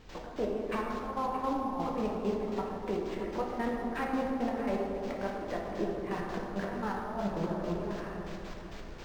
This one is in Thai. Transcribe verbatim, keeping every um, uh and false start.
ปกติครับก็ห้องหมอเป็นอย่างนี้เป็นปกติเพราะฉะนั้นค่าที่เป็นอะไรปกติจัดอินค่ะถึงมาห้องหมอเองค่ะ